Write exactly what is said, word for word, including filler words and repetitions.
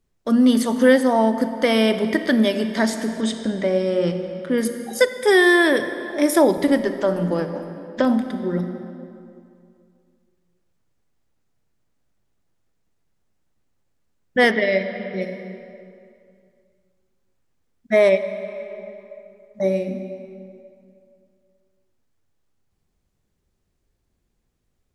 언니, 저 그래서 그때 못했던 얘기 다시 듣고 싶은데, 그래서 콘서트에서 어떻게 됐다는 거예요? 그다음부터 몰라. 네네, 네, 네, 네.